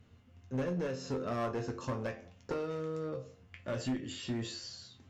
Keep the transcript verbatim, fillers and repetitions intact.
And then there's uh there's a connector as you she's